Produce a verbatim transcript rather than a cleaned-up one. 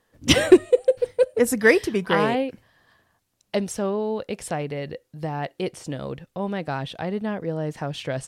It's great to be great. I am so excited that it snowed. Oh my gosh. I did not realize how stressed